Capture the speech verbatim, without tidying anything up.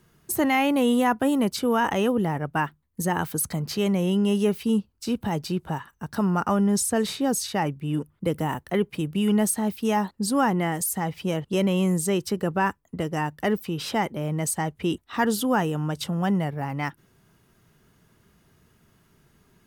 Masana yanayi ya bayyana cewa a yau Laraba za a fuskanci yanayin yayyafi jifa-jifa a kan ma'aunin Celsius sha biyu daga ƙarfe biyu na safiya zuwa na safiyar. Yanayin zai ci gaba daga ƙarfe sha ɗaya na safe har zuwa yammacin wannan rana.